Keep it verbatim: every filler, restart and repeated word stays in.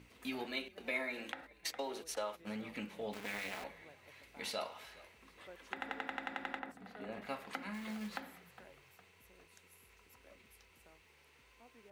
you will make the bearing expose itself, and then you can pull the bearing out yourself. Do that a couple times.